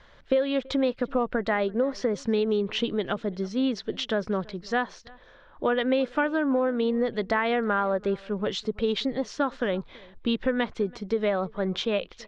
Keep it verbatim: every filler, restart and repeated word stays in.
Failure to make a proper diagnosis may mean treatment of a disease which does not exist, or it may furthermore mean that the dire malady from which the patient is suffering be permitted to develop unchecked.